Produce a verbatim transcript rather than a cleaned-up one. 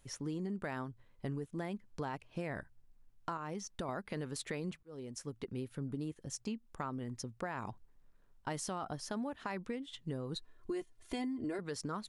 lean and brown, and with lank black hair. Eyes, dark and of a strange brilliance, looked at me from beneath a steep prominence of brow. I saw a somewhat high-bridged nose, with thin, nervous nostrils,